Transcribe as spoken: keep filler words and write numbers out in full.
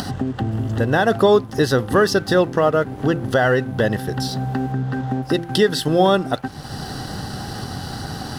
The NanoCoat is a versatile product with varied benefits. It gives one a